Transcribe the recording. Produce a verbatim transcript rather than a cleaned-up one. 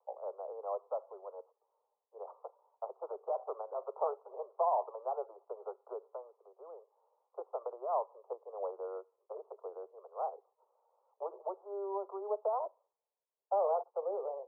and you know, especially when it's you know to the detriment of the person involved. I mean, none of these things are good things to be doing to somebody else and taking away their basically their human rights. Would would you agree with that? Oh, absolutely.